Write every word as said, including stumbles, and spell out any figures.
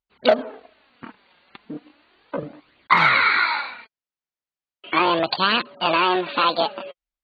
I am a cat, and I am a faggot.